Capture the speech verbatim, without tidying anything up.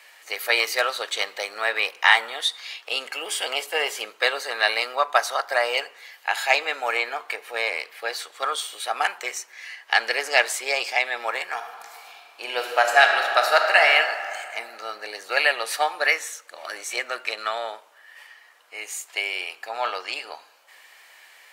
Se falleció a los ochenta y nueve años e incluso en este de Sin pelos en la lengua pasó a traer a Jaime Moreno, que fue, fue fueron sus amantes, Andrés García y Jaime Moreno, y los, pasa, los pasó a traer en donde les duele a los hombres, como diciendo que no, este, ¿cómo lo digo?